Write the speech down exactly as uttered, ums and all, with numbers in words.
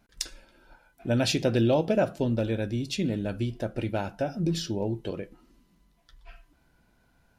La nascita dell'opera affonda le radici nella vita privata del suo autore.